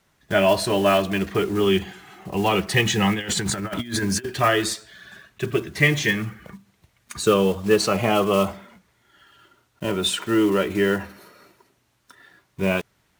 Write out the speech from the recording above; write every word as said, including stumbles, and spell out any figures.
That also allows me to put really a lot of tension on there since I'm not using zip ties to put the tension. So this I have a I have a screw right here that